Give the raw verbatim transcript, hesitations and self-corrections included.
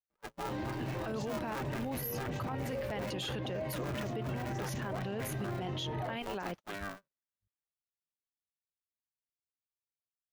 Europa muss konsequente Schritte zur Unterbindung des Handels mit Menschen einleiten.